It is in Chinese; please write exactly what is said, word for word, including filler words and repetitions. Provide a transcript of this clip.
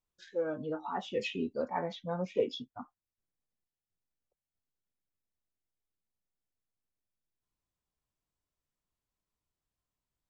是你的滑雪是一个大概什么样的水平呢？